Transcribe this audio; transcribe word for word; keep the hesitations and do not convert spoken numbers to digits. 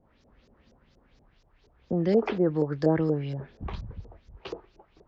Дай тебе Бог здоровья.